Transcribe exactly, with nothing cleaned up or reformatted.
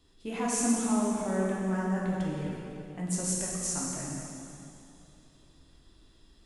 He has somehow heard my letter to you and suspects something.